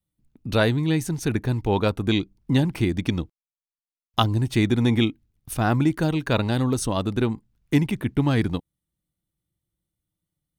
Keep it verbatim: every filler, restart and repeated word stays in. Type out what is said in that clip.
Driving licence എടുക്കാൻ പോകാത്തതിൽ ഞാൻ ഖേദിക്കുന്നു. അങ്ങനെ ചെയ്തിരുന്നെങ്കിൽ ഫാമിലി കാറിൽ കറങ്ങാനുള്ള സ്വാതന്ത്ര്യം എനിക്ക് കിട്ടുമായിരുന്നു.